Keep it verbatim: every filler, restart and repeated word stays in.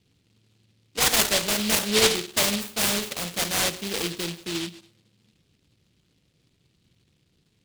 What are government Air Defense Science and Technology Agency?